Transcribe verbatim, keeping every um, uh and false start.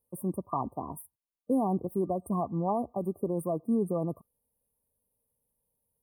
listen to podcasts. And if you'd like to help more educators like you join the